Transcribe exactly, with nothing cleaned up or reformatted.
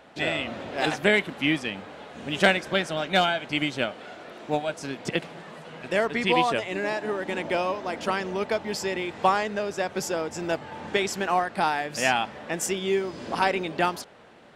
Name. Yeah. It's very confusing when you're trying to explain something like, no, I have a T V show. Well, what's it? it there are people on the internet who are going to go, like, try and look up your city, find those episodes in the basement archives, yeah. and see you hiding in dumps.